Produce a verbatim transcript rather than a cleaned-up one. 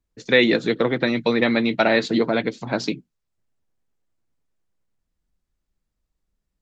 estrellas. Yo creo que también podrían venir para eso y ojalá que fuese así.